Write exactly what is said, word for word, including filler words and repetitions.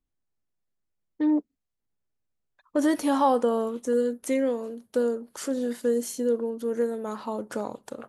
嗯，我觉得挺好的。我觉得金融的数据分析的工作真的蛮好找的。